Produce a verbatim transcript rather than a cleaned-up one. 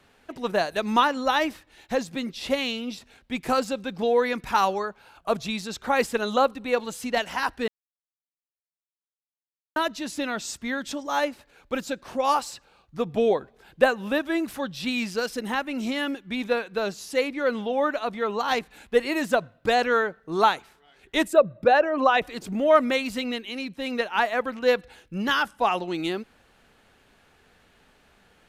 of that, that my life has been changed because of the glory and power of Jesus Christ. And I love to be able to see that happen, not just in our spiritual life, but it's across the board. That living for Jesus and having Him be the, the Savior and Lord of your life, that it is a better life. It's a better life. It's more amazing than anything that I ever lived not following Him.